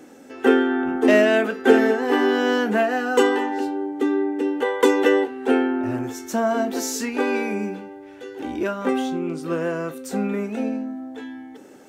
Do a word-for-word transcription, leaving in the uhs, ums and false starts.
and everything else. And it's time to see the options left to me.